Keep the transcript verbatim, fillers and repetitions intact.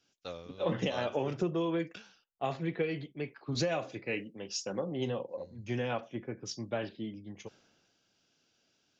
Doğru, Yani maalesef. Orta Doğu ve Afrika'ya gitmek, Kuzey Afrika'ya gitmek istemem. Yine Hı hı. Güney Afrika kısmı belki ilginç olur.